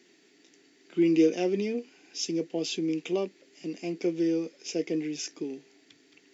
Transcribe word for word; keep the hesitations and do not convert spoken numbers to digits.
Greendale Avenue, Singapore Swimming Club and Anchorvale Secondary School.